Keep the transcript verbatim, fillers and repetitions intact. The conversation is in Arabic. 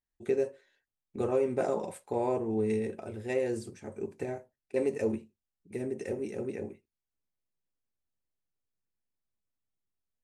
وكده، جرايم بقى وافكار والغاز ومش عارف ايه وبتاع، جامد قوي، جامد قوي قوي قوي.